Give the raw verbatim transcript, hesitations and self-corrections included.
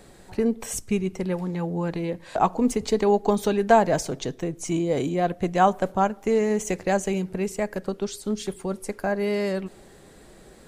Prind spiritele uneori. Acum se cere o consolidare a societății, iar pe de altă parte se creează impresia că totuși sunt și forțe care